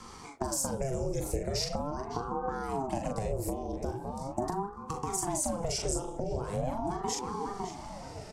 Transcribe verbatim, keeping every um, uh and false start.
Passa verão de Firoscola, tudo em volta. Essa vai ser uma pesquisa boa, é?